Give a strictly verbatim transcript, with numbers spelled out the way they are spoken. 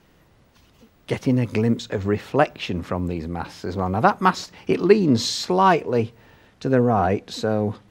getting a glimpse of reflection from these masts as well. Now that mast, it leans slightly to the right, so